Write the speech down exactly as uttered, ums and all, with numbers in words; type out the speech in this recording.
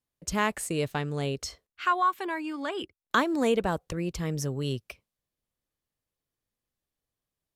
Taxi if I'm late. How often are you late? I'm late about three times a week.